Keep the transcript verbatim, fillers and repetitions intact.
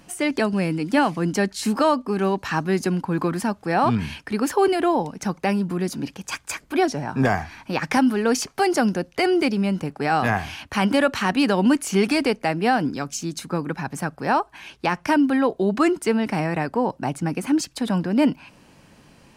쓸 경우에는요. 먼저 주걱으로 밥을 좀 골고루 섞고요. 음. 그리고 손으로 적당히 물을 좀 이렇게 착착 뿌려줘요. 네. 약한 불로 십 분 정도 뜸들이면 되고요. 네. 반대로 밥이 너무 질게 됐다면 역시 주걱으로 밥을 섞고요. 약한 불로 오 분쯤을 가열하고 마지막에 삼십 초 정도는